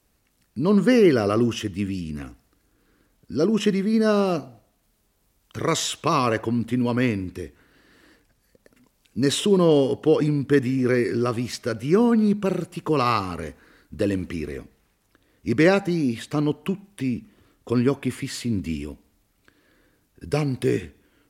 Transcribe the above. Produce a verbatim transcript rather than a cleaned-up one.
non vela la luce divina. La luce divina traspare continuamente. Nessuno può impedire la vista di ogni particolare dell'Empireo. I beati stanno tutti con gli occhi fissi in Dio. Dante